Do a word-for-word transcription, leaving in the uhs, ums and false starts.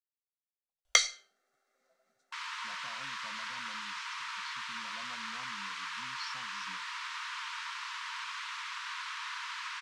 La parole est à Madame la ministre pour soutenir l'amendement numéro douze cent dix-neuf.